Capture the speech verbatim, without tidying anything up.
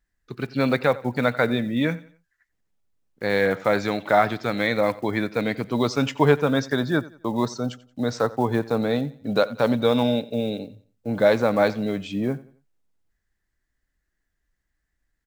Tô pretendendo daqui a pouco ir na academia, é, fazer um cardio também, dar uma corrida também, que eu tô gostando de correr também, você acredita? Tô gostando de começar a correr também, me dá- tá me dando um, um, um gás a mais no meu dia.